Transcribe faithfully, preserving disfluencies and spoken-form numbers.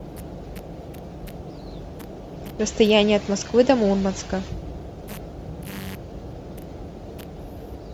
расстояние от москвы до мурманска